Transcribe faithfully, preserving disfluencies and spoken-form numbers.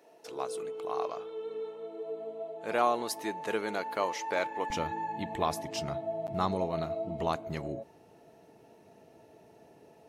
lazuli plava. Realnost je drvena kao šperploča i plastična, namolovana u blatnjavu.